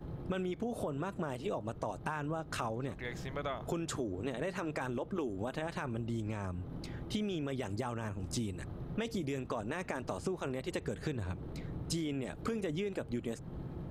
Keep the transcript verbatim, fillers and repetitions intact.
มันมีผู้คนมากมายที่ออกมาต่อต้านว่าเขาเนี่ยคุณฉูเนี่ยได้ทำการลบหลู่วัฒนธรรมมันดีงามที่มีมาอย่างยาวนานของจีนอ่ะไม่กี่เดือนก่อนหน้าการต่อสู้ครั้งนี้ที่จะเกิดขึ้นนะครับจีนเนี่ยเพิ่งจะยื่นกับยูเนส